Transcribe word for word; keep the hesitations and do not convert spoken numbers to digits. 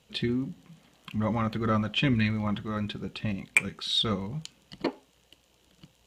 tube. We don't want it to go down the chimney, we want it to go into the tank, like so.